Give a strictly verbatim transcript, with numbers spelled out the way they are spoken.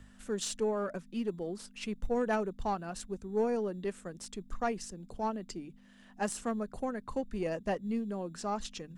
For store of eatables she poured out upon us with royal indifference to price and quantity, as from a cornucopia that knew no exhaustion.